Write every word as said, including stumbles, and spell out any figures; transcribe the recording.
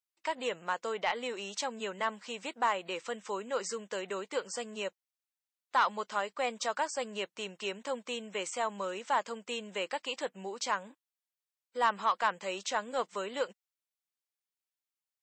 Các điểm mà tôi đã lưu ý trong nhiều năm khi viết bài để phân phối nội dung tới đối tượng doanh nghiệp. Tạo một thói quen cho các doanh nghiệp tìm kiếm thông tin về ét e o mới và thông tin về các kỹ thuật mũ trắng. Làm họ cảm thấy choáng ngợp với lượng